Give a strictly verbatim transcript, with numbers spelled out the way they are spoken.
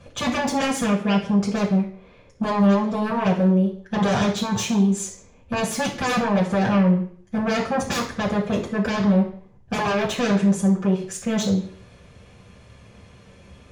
driven to myself walking together, mingling lovingly under arching trees, in a sweet garden of their own, and welcomed back by their faithful gardener on their return from some brief excursion.